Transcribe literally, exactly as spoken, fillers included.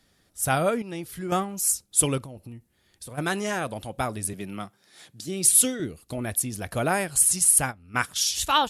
Ça a une influence sur le contenu, sur la manière dont on parle des événements. Bien sûr qu'on attise la colère si ça marche. Je suis fâche.